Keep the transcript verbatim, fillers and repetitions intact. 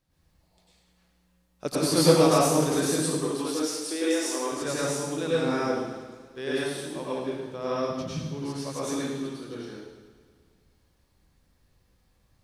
A discussão e votação vai ser sobre proposição suspensa, uma apreciação do plenário. Peço ao deputado que faça a leitura do projeto.